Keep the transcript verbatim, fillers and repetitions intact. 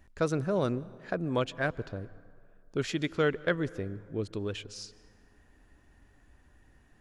Cousin Helen hadn't much appetite, though she declared everything was delicious.